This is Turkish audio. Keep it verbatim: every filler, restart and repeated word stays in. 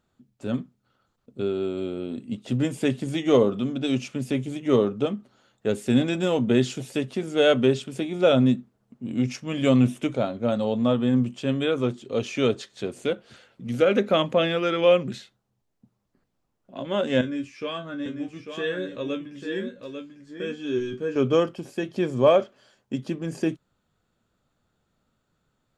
Gittim. Ee, iki bin sekizi gördüm. Bir de üç bin sekizi gördüm. Ya senin dediğin o beş yüz sekiz veya beş bin sekizler hani üç milyon üstü kanka. Hani onlar benim bütçemi biraz aş- aşıyor açıkçası. Güzel de kampanyaları varmış. Ama yani şu an hani bu bütçeye alabileceğim Peugeot, Peugeot dört yüz sekiz var. iki bin sekiz